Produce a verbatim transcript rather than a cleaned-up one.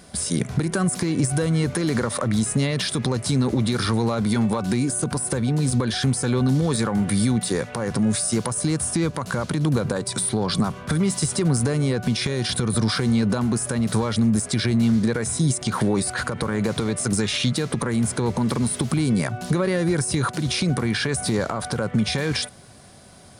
Британское издание «Телеграф» объясняет, что плотина удерживала объем воды, сопоставимый с Большим соленым озером в Юте, поэтому все последствия пока предугадать сложно. Вместе с тем издание отмечает, что разрушение дамбы станет важным достижением для российских войск, которые готовятся к защите от украинского контрнаступления. Говоря о версиях причин происшествия, авторы отмечают, что